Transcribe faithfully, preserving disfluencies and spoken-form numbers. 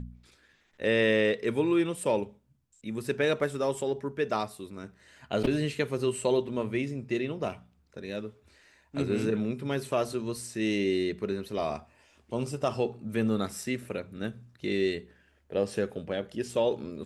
é evoluir no solo. E você pega pra estudar o solo por pedaços, né? Às vezes a gente quer fazer o solo de uma vez inteira e não dá, tá ligado? Às vezes é Uhum. muito mais fácil você, por exemplo, sei lá, quando você tá ro- vendo na cifra, né? Que pra você acompanhar, porque solo,